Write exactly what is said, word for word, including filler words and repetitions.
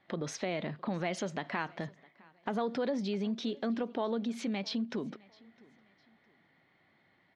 Podosfera, Conversas da Cata, as autoras dizem que antropólogo se mete em tudo.